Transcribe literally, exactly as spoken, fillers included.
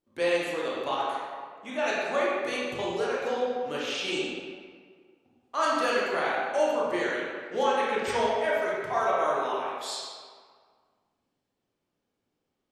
Bang for the buck. You got a great big political machine. Undemocratic, overbearing, wanting to control every part of our lives.